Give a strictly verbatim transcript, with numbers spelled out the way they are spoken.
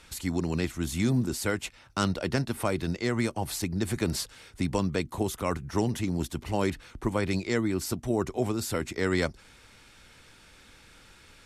Rescue one one eight resumed the search and identified an area of significance. The Bunbeg Coast Guard drone team was deployed, providing aerial support over the search area.